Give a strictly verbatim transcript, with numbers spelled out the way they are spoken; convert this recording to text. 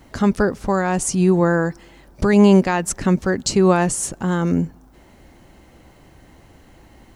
comfort for us. You were bringing God's comfort to us um,